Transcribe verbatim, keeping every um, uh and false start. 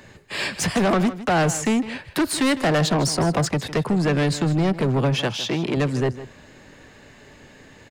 Vous avez envie de passer tout de suite à la chanson parce que tout à coup, vous avez un souvenir que vous recherchez et là, vous êtes